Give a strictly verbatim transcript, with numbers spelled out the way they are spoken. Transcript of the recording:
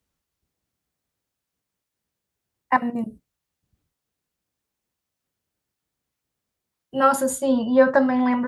É. Nossa, sim, e eu também lembro